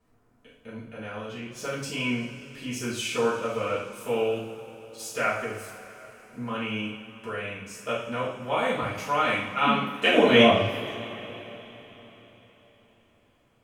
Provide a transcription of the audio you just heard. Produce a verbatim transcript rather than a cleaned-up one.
an analogy. seventeen pieces short of a full stack of money brains. That, no, why am I trying? Um, anyway.